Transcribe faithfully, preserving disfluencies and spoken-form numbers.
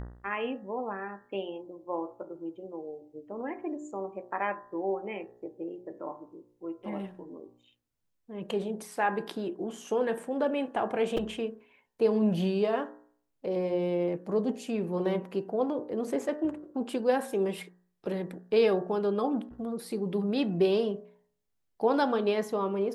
Aí vou lá, atendo, volto para dormir de novo. Então não é aquele sono reparador, né? Que você deita, dorme oito horas É, por noite. é que a gente sabe que o sono é fundamental para a gente ter um dia é, produtivo, né? Porque quando, eu não sei se é com- contigo é assim, mas, por exemplo, eu, quando eu não consigo dormir bem, quando amanhece, eu amanheço